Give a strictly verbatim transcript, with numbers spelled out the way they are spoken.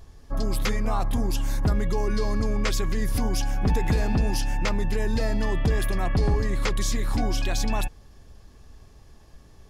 Πους δυνατούς να μην κολώνουνε σε βυθούς, μήτε γκρεμούς να μην τρελαίνονται στον απόϊχο της ηχούς. Κι ας είμαστε